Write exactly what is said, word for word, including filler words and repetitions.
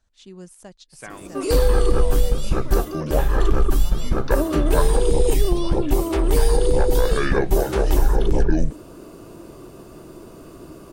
She was such a sounds.